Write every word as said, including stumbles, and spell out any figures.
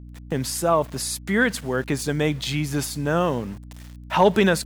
himself. The Spirit's work is to make Jesus known, helping us